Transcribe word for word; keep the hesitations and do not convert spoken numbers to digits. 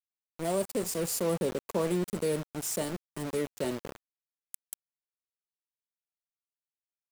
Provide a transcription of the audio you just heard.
Relatives are sorted according to their descent and their gender.